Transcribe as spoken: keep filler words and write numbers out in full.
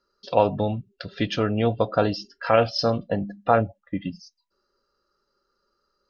album to feature new vocalist Karlsson and punkgist.